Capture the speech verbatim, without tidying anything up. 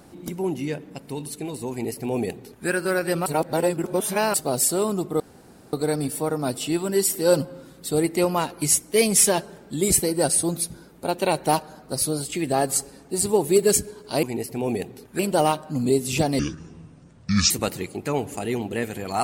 E bom dia a todos que nos ouvem neste momento. Vereador Ademar, para a participação do programa informativo neste ano. O senhor tem uma extensa lista de assuntos para tratar das suas atividades desenvolvidas aí neste momento. Vem da lá no mês de janeiro. Isso, Patrick. Então, farei um breve relato